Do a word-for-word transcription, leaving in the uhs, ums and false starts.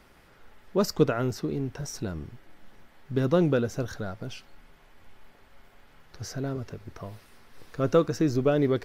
واسكت عن سوء تسلم بێدەنگ بە لەسەر خراپەش تۆ سەلامەتە بیتاو کەواتەوە کەسەی زوبانی بە